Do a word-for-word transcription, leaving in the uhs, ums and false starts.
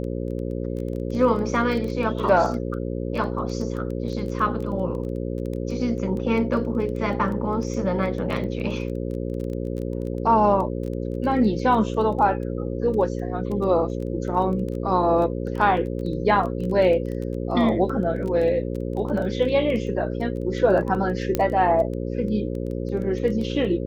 其实我们相当于就是要跑市场，要跑市场，就是差不多，就是整天都不会在办公室的那种感觉。哦，那你这样说的话，可能跟我想象中的服装呃不太一样，因为呃、嗯、我可能认为，我可能身边认识的偏辐射的，他们是待在设计，就是设计室里，